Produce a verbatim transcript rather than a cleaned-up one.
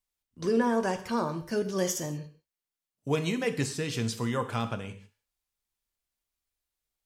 Blue Nile dot com, code LISTEN. When you make decisions for your company,